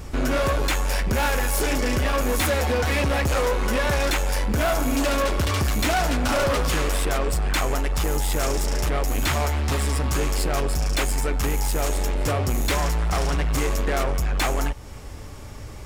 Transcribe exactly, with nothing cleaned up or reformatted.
No, now they see me on the set, they'll be like, oh yeah. No, no, no, no. I wanna kill shows, I wanna kill shows. Going hard, versus some big shows, versus some big shows. Going wrong, I wanna get down, I wanna